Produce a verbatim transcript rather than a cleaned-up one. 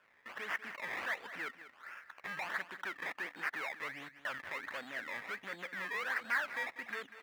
Skidt overhovedet. Om bare så begyndt at stille skærpe vi om folk og mænd også, men, men ellers meget fest begyndt.